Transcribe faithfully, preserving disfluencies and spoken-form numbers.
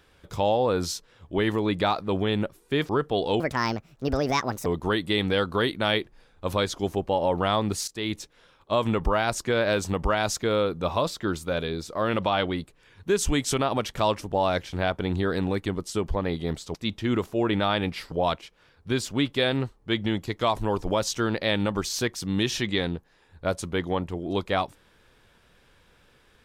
call as Waverly got the win fifth triple overtime. Can you believe that one? So a great game there. Great night of high school football around the state of Nebraska, as Nebraska, the Huskers that is, are in a bye week this week, so not much college football action happening here in Lincoln, but still plenty of games to fifty-two to forty-nine and watch this weekend. Big noon kickoff, Northwestern and number six Michigan. That's a big one to look out for.